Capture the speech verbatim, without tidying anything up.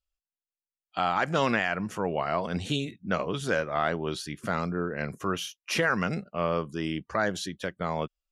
Uh, I've known Adam for a while, and he knows that I was the founder and first chairman of the Privacy Technology